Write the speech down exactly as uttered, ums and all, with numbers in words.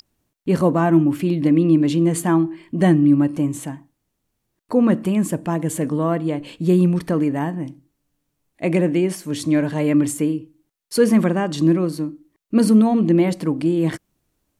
E roubaram-me o filho da minha imaginação, dando-me uma tença. Com uma tença paga-se a glória e a imortalidade? Agradeço-vos, senhor Rei, a mercê. Sois em verdade generoso, mas o nome de mestre Huguet